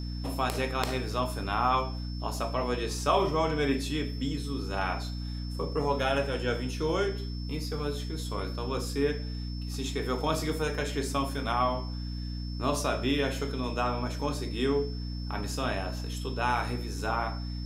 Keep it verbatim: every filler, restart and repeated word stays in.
Vamos fazer aquela revisão final. Nossa prova de São João de Meriti, Bisuzaço. Foi prorrogada até o dia vinte e oito, encerrou as inscrições. Então você que se inscreveu, conseguiu fazer a inscrição final, não sabia, achou que não dava, mas conseguiu. A missão é essa, estudar, revisar,